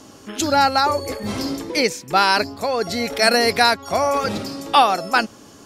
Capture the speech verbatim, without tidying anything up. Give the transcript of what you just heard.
चुरा लाओगे। इस बार खोजी करेगा खोज और मन